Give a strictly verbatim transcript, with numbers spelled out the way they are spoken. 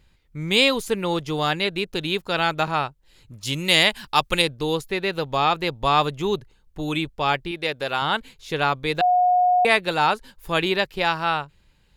में उस नौजोआनै दी तरीफ करा दा हा जि'न्नै अपने दोस्तें दे दबाऽ दे बावजूद पूरी पार्टी दे दुरान शराबा दा इक्कै ग्लास फड़ी रक्खेआ हा।